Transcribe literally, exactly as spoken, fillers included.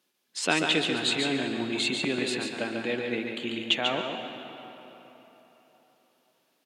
Sánchez nació en el municipio de Santander de Quilichao,